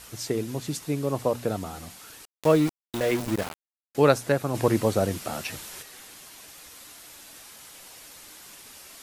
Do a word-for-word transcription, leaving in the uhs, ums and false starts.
Anselmo si stringono forte la mano. Poi lei dirà: ora Stefano può riposare in pace.